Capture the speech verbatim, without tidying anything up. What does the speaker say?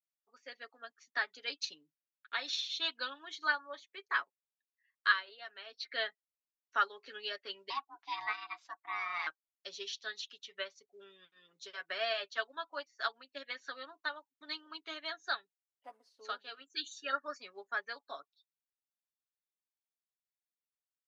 você vê como é que está direitinho. Aí chegamos lá no hospital. Aí a médica falou que não ia atender porque ela era só para gestante que tivesse com diabetes, alguma coisa, alguma intervenção. Eu não estava com nenhuma intervenção. Que absurdo. Só que eu insisti, ela falou assim, eu vou fazer o toque.